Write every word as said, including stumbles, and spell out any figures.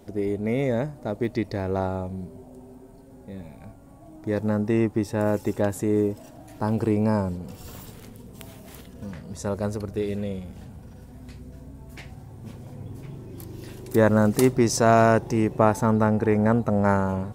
seperti ini ya, tapi di dalam ya, biar nanti bisa dikasih tangkringan. Misalkan seperti ini, biar nanti bisa dipasang tangkringan tengah.